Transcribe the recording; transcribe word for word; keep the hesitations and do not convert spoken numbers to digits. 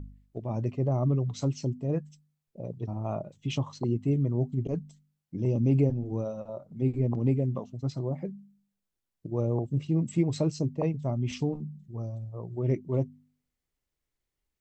وبعد كده عملوا مسلسل تالت آه، بتاع في شخصيتين من ووكينج ديد، اللي هي ميجان وميجان ونيجان بقوا في مسلسل واحد. و- وفي في في مسلسل تاني بتاع ميشون و- وريك وريك